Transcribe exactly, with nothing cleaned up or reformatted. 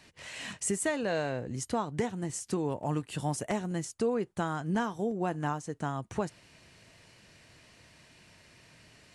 C'est celle, l'histoire d'Ernesto, en l'occurrence. Ernesto est un arowana, c'est un poisson.